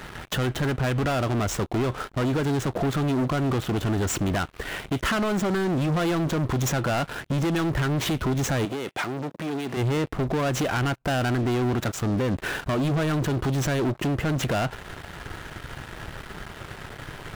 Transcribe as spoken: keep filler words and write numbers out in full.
절차를 밟으라라고 맞섰고요. 어, 이 과정에서 고성이 오간 것으로 전해졌습니다. 이 탄원서는 이화영 전 부지사가 이재명 당시 도지사에게 방북 비용에 대해 보고하지 않았다라는 내용으로 작성된 어, 이화영 전 부지사의 옥중 편지가